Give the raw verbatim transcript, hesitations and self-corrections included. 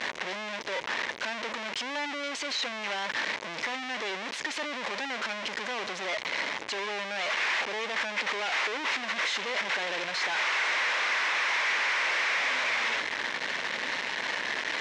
プレミアと監督の キューアンドエー セッションにはにかいまで埋め尽くされるほどの観客が訪れ、上映前、是枝監督は大きな拍手で迎えられました。